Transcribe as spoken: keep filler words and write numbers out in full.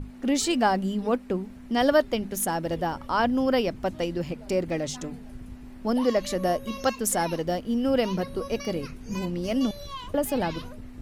ಕೃಷಿಗಾಗಿ ಒಟ್ಟು ನಲವತ್ತೆಂಟು ಸಾವಿರದ ಆರುನೂರ ಎಪ್ಪತ್ತೈದು ಹೆಕ್ಟೇರ್‌ಗಳಷ್ಟು ಒಂದು ಲಕ್ಷದ ಇಪ್ಪತ್ತು ಸಾವಿರದ ಇನ್ನೂರ ಎಂಬತ್ತು ಎಕರೆ ಭೂಮಿಯನ್ನು ಬಳಸಲಾಗುತ್ತದೆ.